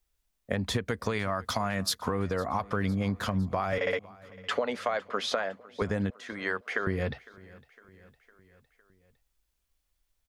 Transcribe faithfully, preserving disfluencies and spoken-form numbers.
And typically our clients grow their operating income by twenty-five percent within a two-year period.